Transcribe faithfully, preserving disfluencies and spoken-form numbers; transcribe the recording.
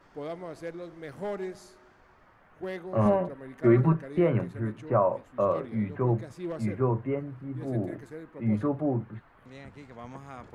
podamos hacer los mejores juegos centroamericanos。有一部电影是叫呃宇宙宇宙编辑部宇宙部。